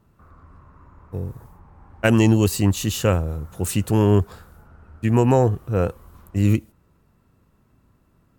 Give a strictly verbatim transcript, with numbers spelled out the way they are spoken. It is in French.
Euh, amenez-nous aussi une chicha. Euh, profitons du moment. Euh, et